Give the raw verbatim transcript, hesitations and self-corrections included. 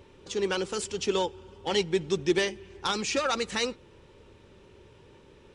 Manifesto ছিল অনেক বিদ্যুৎ দিবে। আই এম শিওর, আমি থ্যাংক